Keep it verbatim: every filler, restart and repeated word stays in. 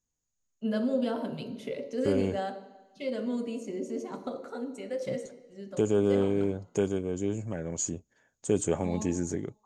你的目标很明确，就是你对的去的目的其实是想要逛街，但确实是东对对对西最好买。对对对对，就是去买东西，最主要目的是这哦，个。